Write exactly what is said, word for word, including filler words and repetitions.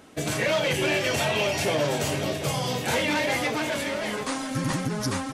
Quiero mi premio, Carloncho.